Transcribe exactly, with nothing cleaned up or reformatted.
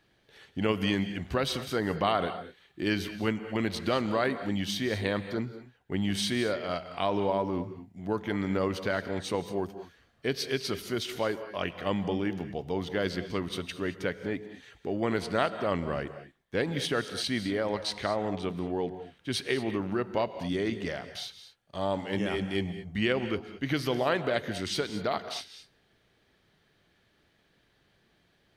You know, the in- impressive thing about it is when, when it's done right, when you see a Hampton, when you see a, a Alu Alu working the nose tackle and so forth, it's it's a fist fight like unbelievable. Those guys, they play with such great technique. But when it's not done right, then you start to see the Alex Collins of the world just able to rip up the A-gaps um, and, yeah. and, and be able to, because the linebackers are sitting ducks.